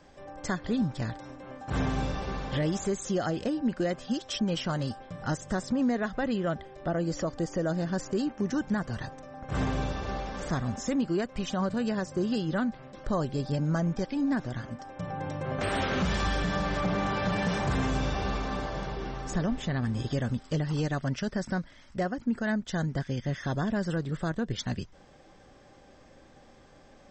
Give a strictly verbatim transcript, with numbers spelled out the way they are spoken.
تحریم کرد. رئیس سی آی ای میگوید هیچ نشانه‌ای از تصمیم رهبر ایران برای ساخت سلاح هسته‌ای وجود ندارد. فرانسه میگوید پیشنهادهای هسته‌ای ایران پایه منطقی ندارند. سلام شنونده گرامی، الهه روانشاد هستم. دعوت میکنم چند دقیقه خبر از رادیو فردا بشنوید.